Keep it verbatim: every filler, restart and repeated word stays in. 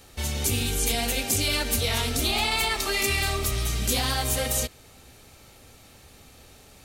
Питер, где б я не был, я за тебя.